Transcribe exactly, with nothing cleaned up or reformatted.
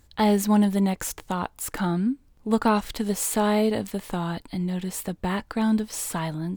As one of the next thoughts come, look off to the side of the thought and notice the background of silence